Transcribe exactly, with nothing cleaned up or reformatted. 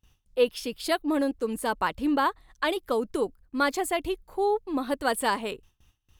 एक शिक्षक म्हणून तुमचा पाठिंबा आणि कौतुक माझ्यासाठी खूप महत्त्वाचं आहे.